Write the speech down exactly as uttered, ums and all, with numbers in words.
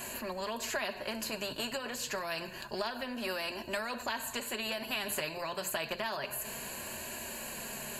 From a little trip into the ego-destroying, love-imbuing, neuroplasticity-enhancing world of psychedelics.